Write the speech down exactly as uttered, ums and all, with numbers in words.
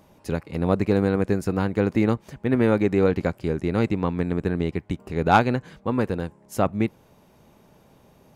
ඉතරක් එනවද කියලා මෙන්න මෙතෙන් සඳහන් කරලා තියෙනවා. මෙන්න මේ වගේ දේවල් ටිකක් කියලා තියෙනවා. ඉතින් මම මෙන්න මෙතන මේක ටික් එක දාගෙන මම මෙතන submit